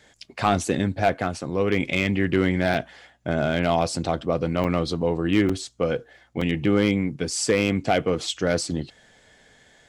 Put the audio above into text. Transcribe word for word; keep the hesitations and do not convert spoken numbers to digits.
constant impact, constant loading, and you're doing that. Uh, I know Austin talked about the no-nos of overuse, but when you're doing the same type of stress and you